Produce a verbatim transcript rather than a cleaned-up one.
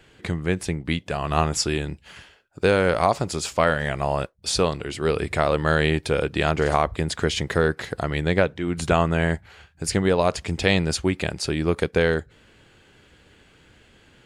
convincing beatdown, honestly. And the offense was firing on all cylinders, really. Kyler Murray to DeAndre Hopkins, Christian Kirk. I mean, they got dudes down there. It's going to be a lot to contain this weekend. So you look at their